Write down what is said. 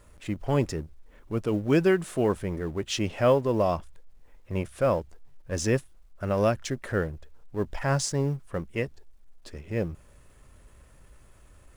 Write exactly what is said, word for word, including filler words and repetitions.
She pointed with a withered forefinger which she held aloft, and he felt as if an electric current were passing from it to him.